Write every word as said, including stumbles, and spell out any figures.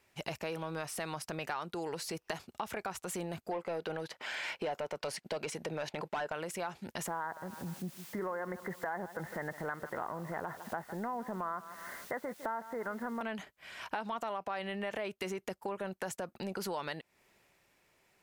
ehkä ilman myös semmoista, mikä on tullut sitten Afrikasta sinne kulkeutunut ja tota, tos, toki sitten myös niin kuin paikallisia säätiloja, mitkä sitten aiheuttanut sen, että se lämpötila on siellä päässyt nousemaan. Ja sitten taas siinä on semmoinen matalapaininen reitti sitten kulkenut tästä niin kuin Suomen